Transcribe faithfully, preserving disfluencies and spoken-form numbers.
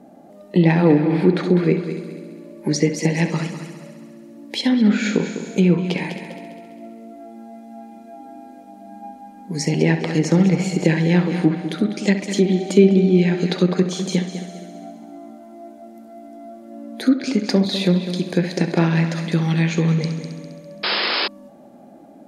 Là où vous vous trouvez, vous êtes à l'abri, bien au chaud et au calme. Vous allez à présent laisser derrière vous toute l'activité liée à votre quotidien, toutes les tensions qui peuvent apparaître durant la journée.